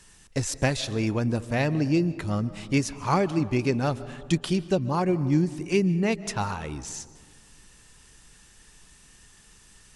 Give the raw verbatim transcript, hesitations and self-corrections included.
especially when the family income is hardly big enough to keep the modern youth in neckties.